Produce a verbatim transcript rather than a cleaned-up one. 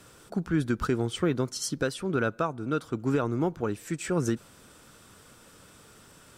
beaucoup plus de prévention et d'anticipation de la part de notre gouvernement pour les futures épidémies.